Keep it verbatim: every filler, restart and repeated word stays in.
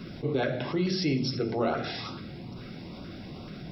that precedes the breath.